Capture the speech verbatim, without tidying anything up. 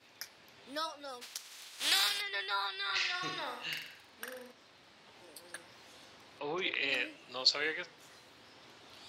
No, no. No, no, no, no, no, no, no. Uy, eh, no sabía que...